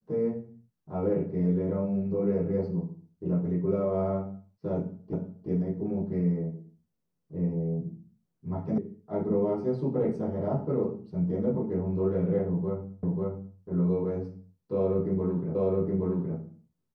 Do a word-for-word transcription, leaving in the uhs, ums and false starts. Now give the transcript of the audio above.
de, a ver, que él era un doble de riesgo. Y la película va, o sea, t- tiene como que, eh, más que acrobacias súper exageradas, pero se entiende porque es un doble de riesgo, pues, pues, que luego ves todo lo que involucra, todo lo que involucra.